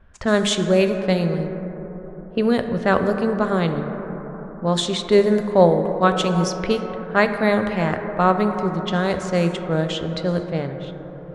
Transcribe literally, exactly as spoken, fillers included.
Time she waited vainly. He went without looking behind him, while she stood in the cold, watching his peaked, high-crowned hat bobbing through the giant sagebrush until it vanished.